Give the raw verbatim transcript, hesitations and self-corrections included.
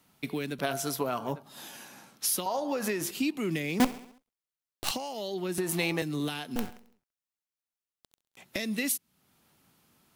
in the past as well. Saul was his Hebrew name. Paul was his name in Latin. And this